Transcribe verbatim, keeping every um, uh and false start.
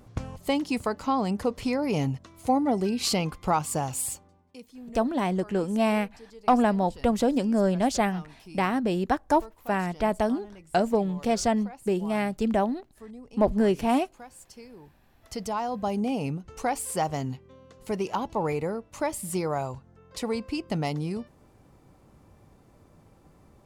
Thank you for calling Coperion, formerly Schenck Process. Chống lại lực lượng Nga, ông là một trong số những người nói rằng đã bị bắt cóc và tra tấn ở vùng Kherson bị Nga chiếm đóng. Một người khác. To dial by name, press seven. For the operator, press zero. To repeat the menu,